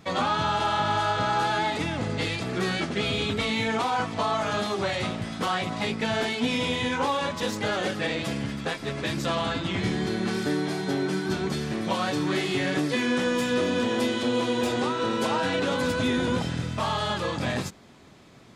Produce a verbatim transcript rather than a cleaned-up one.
I, it could be near or far away, might take a year or just a day, that depends on you. What will you do? Why don't you follow that?